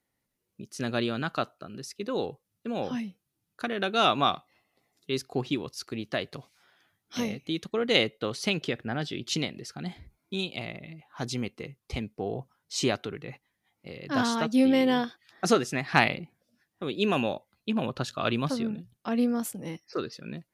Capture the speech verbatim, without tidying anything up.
につながりはなかったんですけど、でも、はい、彼らが、まあ、とりあえずコーヒーを作りたいと、はいえー、っていうところで、えっと、せんきゅうひゃくななじゅういちねんですかね、に、えー、初めて店舗をシアトルで、えー、出したっていう。あ、有名な。あ、そうですね。はい。多分今も、今も確かありますよね。ありますね。そうですよね。